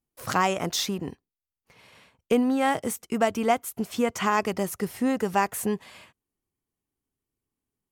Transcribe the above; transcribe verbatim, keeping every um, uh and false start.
frei entschieden. In mir ist über die letzten vier Tage das Gefühl gewachsen,